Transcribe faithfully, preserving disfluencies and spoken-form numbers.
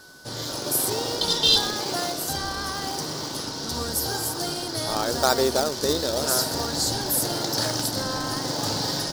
Rồi chúng ta đi tới một tí nữa ha.